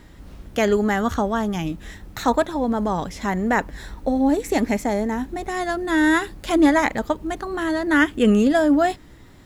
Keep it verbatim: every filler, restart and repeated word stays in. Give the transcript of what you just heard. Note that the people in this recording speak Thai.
แกรู้ไหมว่าเขาว่าไงเขาก็โทรมาบอกฉันแบบโอ้ยเสียงใสๆเลยนะไม่ได้แล้วนะแค่นี้แหละแล้วก็ไม่ต้องมาแล้วนะอย่างนี้เลยเว้ย